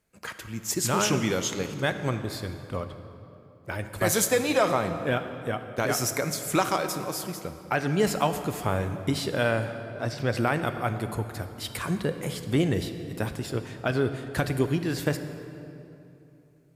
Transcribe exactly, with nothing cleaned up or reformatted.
Katholizismus Nein, schon wieder schlecht. Merkt man ein bisschen dort. Nein, Quatsch. Es ist der Niederrhein. Ja, ja. Da ja. ist es ganz flacher als in Ostfriesland. Also mir ist aufgefallen, ich, äh, als ich mir das Line-Up angeguckt habe, ich kannte echt wenig. Da dachte ich so, also Kategorie dieses Fest